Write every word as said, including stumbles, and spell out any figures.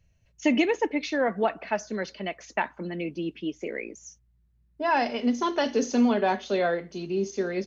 So give us a picture of what customers can expect from the new D P series. Yeah, and it's not that dissimilar to actually our D D series.